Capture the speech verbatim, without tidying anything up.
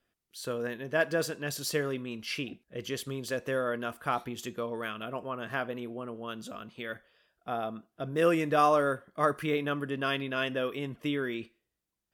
So that, that doesn't necessarily mean cheap. It just means that there are enough copies to go around. I don't want to have any one-on-ones on here. Um, a million dollar R P A number to ninety-nine, though, in theory,